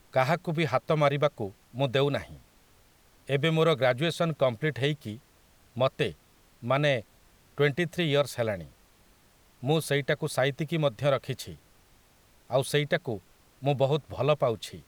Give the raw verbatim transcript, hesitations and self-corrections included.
କାହାକୁ ବି ହାତ ମାରିବାକୁ ମୁଁ ଦେଉନାହିଁ । ଏବେ ମୋର ଗ୍ରାଜୁଏସନ୍ କମ୍ପ୍ଲିଟ୍ ହେଇକି ମତେ, ମାନେ ଟ୍ୱେଣ୍ଟି-ଥ୍ରୀ ଇୟର୍ସ ହେଲାଣି । ମୁଁ ସେଇଟାକୁ ସାଇତିକି ମଧ୍ୟ ରଖିଛି । ଆଉ ସେଇଟାକୁ ମୁଁ ବହୁତ ଭଲ ପାଉଛି ।